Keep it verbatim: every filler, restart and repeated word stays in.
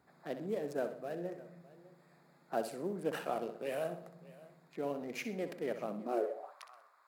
علی از اول از روز خلقت جانشین پیغمبر